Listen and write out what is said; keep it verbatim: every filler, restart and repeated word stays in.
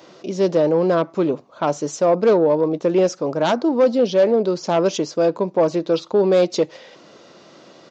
Izvedeno u Napolju, Hasse se obreo u ovom italijanskom gradu, vođen željom da usavrši svoje kompozitorsko umeće.